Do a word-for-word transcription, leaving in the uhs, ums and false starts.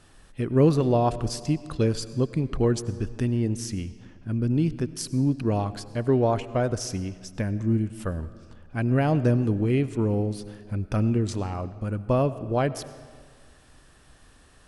It rose aloft with steep cliffs looking towards the Bithynian Sea, and beneath it smooth rocks, ever washed by the sea, stand rooted firm. And round them the wave rolls and thunders loud, but above wide